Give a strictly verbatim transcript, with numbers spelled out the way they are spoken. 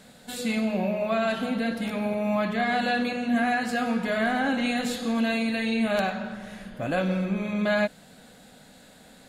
واحدة وجعل منها زوجها ليسكن إليها فلما